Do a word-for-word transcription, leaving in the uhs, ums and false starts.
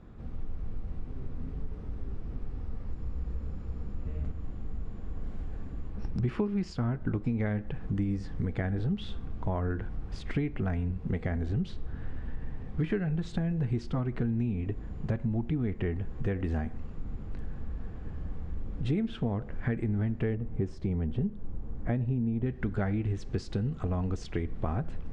Before we start looking at these mechanisms called straight line mechanisms, we should understand the historical need that motivated their design. James Watt had invented his steam engine, and he needed to guide his piston along a straight path